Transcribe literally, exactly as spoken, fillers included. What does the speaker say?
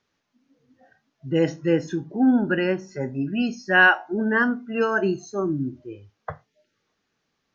Desde su cumbre se divisa un amplio horizonte.